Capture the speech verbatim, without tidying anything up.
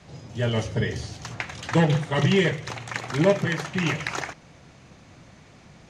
y a los tres. Don Javier López Díaz.